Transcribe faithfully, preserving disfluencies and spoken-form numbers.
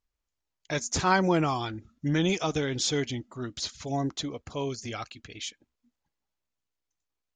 As time went on, many other insurgent groups formed to oppose the occupation.